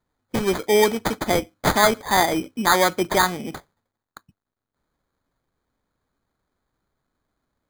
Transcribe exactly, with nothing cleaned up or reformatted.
He was ordered to take Taipei now begun.